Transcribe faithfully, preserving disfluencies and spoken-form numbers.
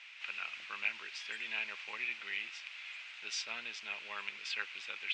But now, remember, it's thirty-nine or forty degrees. The sun is not warming the surface that they're